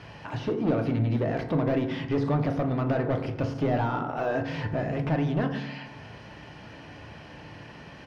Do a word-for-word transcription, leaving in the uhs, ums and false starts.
Io alla fine mi diverto, magari riesco anche a farmi mandare qualche tastiera eh, eh, carina.